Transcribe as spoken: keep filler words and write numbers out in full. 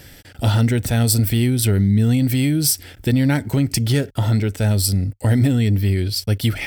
a hundred thousand views or a million views, then you're not going to get a hundred thousand or a million views. Like, you